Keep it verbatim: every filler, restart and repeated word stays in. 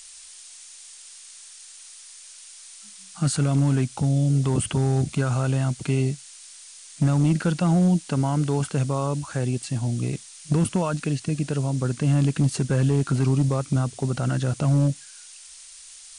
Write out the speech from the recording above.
अस्सलामुअलैकुम दोस्तों, क्या हाल है आपके। मैं उम्मीद करता हूँ तमाम दोस्त अहबाब खैरियत से होंगे। दोस्तों, आज के रिश्ते की तरफ हम बढ़ते हैं, लेकिन इससे पहले एक ज़रूरी बात मैं आपको बताना चाहता हूँ।